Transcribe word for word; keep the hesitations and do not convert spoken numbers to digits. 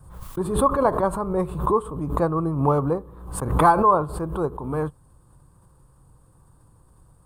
Precisó que la Casa México se ubica en un inmueble cercano al centro de comercio